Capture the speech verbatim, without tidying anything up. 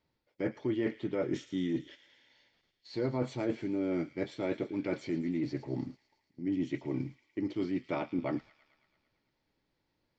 Webprojekte, da ist die Serverzeit für eine Webseite unter zehn Millisekunden, Millisekunden inklusive Datenbank.